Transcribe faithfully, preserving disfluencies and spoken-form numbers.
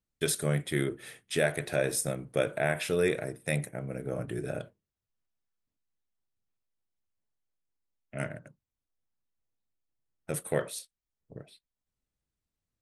just going to jacketize them. But actually, I think I'm going to go and do that. All right. Of course. Of course.